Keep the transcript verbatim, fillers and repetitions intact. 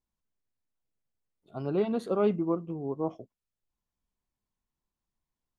انا ليا ناس قرايبي برضو راحوا.